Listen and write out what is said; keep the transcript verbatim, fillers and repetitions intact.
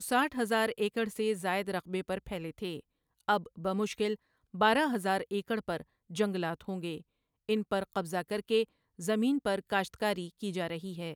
ساٹھ ہزار ایکڑ سے زائد رقبے پر پھیلے تھے اب بمشکل بارہ ہزار ایکڑ پر جنگلات ہوں گے ان پر قبضہ کرکے زمین پر کاشتکاری کی جارہی ہے ۔